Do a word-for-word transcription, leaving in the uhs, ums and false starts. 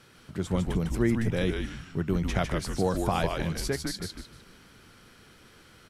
Chapters one, two, and three. Today, we're doing chapters four, five, and six.